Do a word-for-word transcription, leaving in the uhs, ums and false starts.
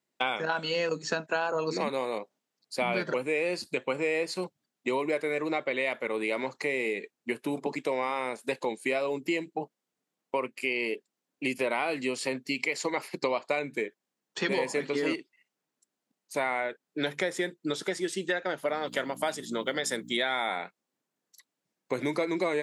Ah, ¿Te da miedo quizá entrar o algo así? No, no, no. O sea, después de, eso, después de eso, yo volví a tener una pelea, pero digamos que yo estuve un poquito más desconfiado un tiempo porque, literal, yo sentí que eso me afectó bastante. Sí, pues, entonces, o sea, no es que no sé que si yo sintiera que me fuera a noquear más fácil, sino que me sentía, pues nunca, nunca me había